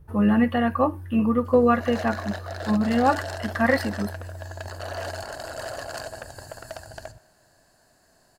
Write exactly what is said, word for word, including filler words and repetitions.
lanetarako inguruko uharteetako obreroak ekarri zituzten.